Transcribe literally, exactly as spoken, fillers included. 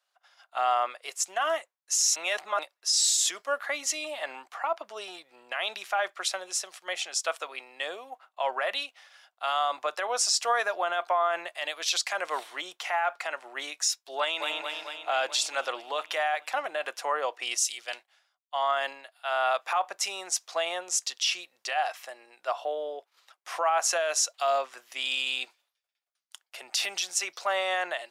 Um, it's not super crazy, and probably ninety-five percent of this information is stuff that we knew already. Um, but there was a story that went up on, and it was just kind of a recap, kind of re-explaining, uh, just another look at, kind of an editorial piece even, on uh, Palpatine's plans to cheat death and the whole process of the contingency plan and